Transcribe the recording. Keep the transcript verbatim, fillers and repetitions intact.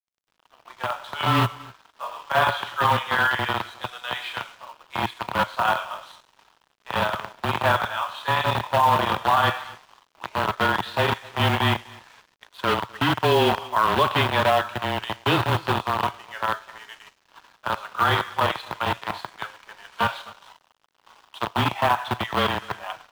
We got two of the fastest growing areas in the nation on the east and west side of us. And we have an outstanding quality of life. We have a very safe community. So people are looking at our community, businesses are looking at our community as a great place to make a significant investment. So we have to be ready for that.